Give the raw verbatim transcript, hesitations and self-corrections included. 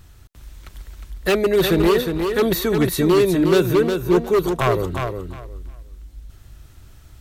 Am nutni am tuget-nni n lmaden wukud qqaren.